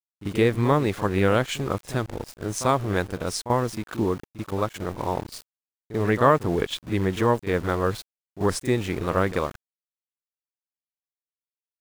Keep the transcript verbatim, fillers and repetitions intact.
He gave money for the erection of temples and supplemented as far as he could the collection of alms, in regard to which the majority of members were stingy and irregular.